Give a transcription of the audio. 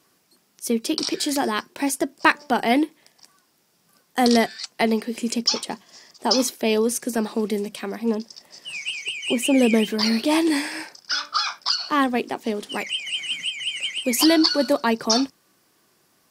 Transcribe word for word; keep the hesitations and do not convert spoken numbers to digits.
So take your pictures like that, press the back button, and, look, and then quickly take a picture. That was fails because I'm holding the camera. Hang on. Whistle him over here again. Ah, right, that failed. Right. Whistle him with the icon.